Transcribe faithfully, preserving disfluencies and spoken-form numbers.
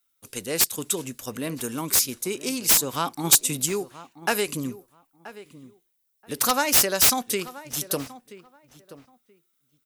pédestre autour du problème de l'anxiété et il sera en studio avec nous. Le travail, c'est la santé, dit-on.